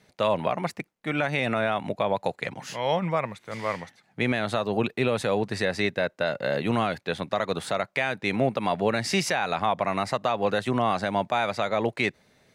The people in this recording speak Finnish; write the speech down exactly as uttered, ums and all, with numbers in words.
Tuo on varmasti kyllä hieno ja mukava kokemus. No on varmasti, on varmasti. Viime on saatu iloisia uutisia siitä, että junayhteys on tarkoitus saada käyntiin muutaman vuoden sisällä. Haaparannan satavuotias juna-asema on päiväsaikaan